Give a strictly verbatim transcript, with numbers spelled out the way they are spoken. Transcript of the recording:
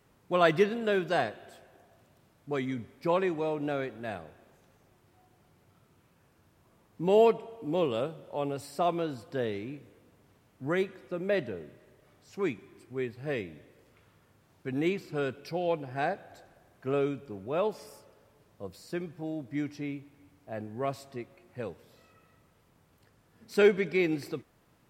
Well, I didn't know that. Well, you jolly well know it now. Maud Muller, on a summer's day, raked the meadow, sweet with hay. Beneath her torn hat glowed the wealth of simple beauty and rustic health. So begins the